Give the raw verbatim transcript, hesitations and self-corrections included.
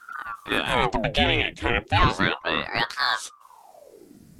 Yeah, at the beginning it kind of feels that way.